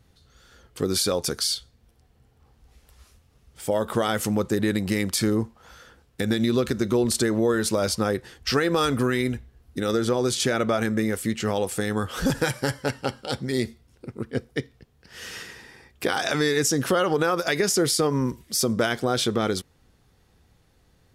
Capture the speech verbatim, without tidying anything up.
for the Celtics. Far cry from what they did in game two. And then you look at the Golden State Warriors last night. Draymond Green, you know, there's all this chat about him being a future Hall of Famer. I mean, really? God, I mean, it's incredible. Now, I guess there's some some backlash about his